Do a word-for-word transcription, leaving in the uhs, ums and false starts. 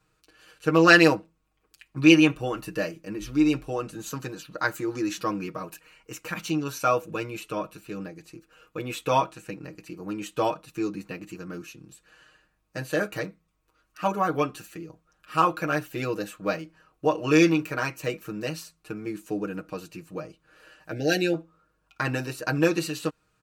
So millennial, really important today, and it's really important and something that I feel really strongly about, is catching yourself when you start to feel negative, when you start to think negative, and when you start to feel these negative emotions. And say, okay, how do I want to feel? How can I feel this way? What learning can I take from this to move forward in a positive way? And millennial, I know this, I know this is something